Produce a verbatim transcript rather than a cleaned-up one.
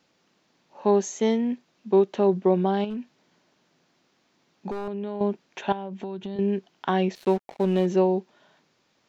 Hyoscine Butylbromide, Gyno Travogen Isoconazole